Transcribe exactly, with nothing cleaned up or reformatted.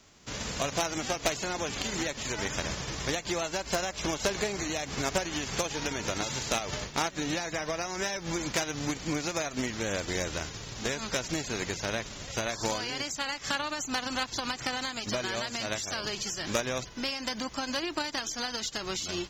حالا فرض مثال پیسه نباشه کی یک چیز بخره و یکی وضعیت سرک شما سل کنید یک نفر تاشو نمیتونه از ساو حتی یک آدم میای که موزه برد میگردن بیست کس نیست که سرک سرک وانی یعنی سرک خراب است مردم رفت آمد کردن نمیتونن نمیتونن سودای چیزه بله میگن در دکانداری باید حوصله داشته باشی